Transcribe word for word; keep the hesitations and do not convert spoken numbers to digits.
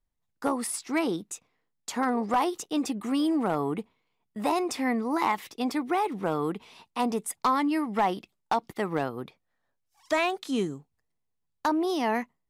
Go straight, turn right into Green Road, then turn left into Red Road, and it's on your right up the road. Thank you. Amir,